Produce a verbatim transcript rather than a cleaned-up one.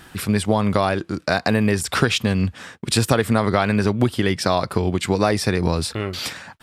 from this one guy, uh, and then there's Krishnan, which is a study from another guy, and then there's a WikiLeaks article, which is what they said it was. Mm.